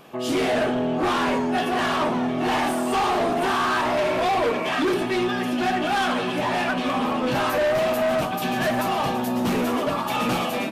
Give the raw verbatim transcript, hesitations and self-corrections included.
Here, right now, let's all die. Oh, you speak this very well.